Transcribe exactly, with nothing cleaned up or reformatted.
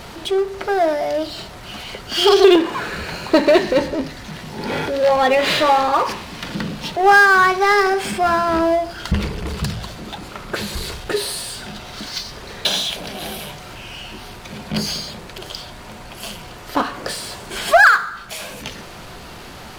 Jupiter. Waterfall. Waterfall. Fox. Fox.